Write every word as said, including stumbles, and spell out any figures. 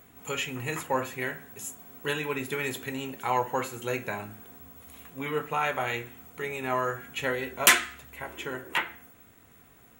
pushing his horse here. It's really what he's doing is pinning our horse's leg down. We reply by bringing our chariot up to capture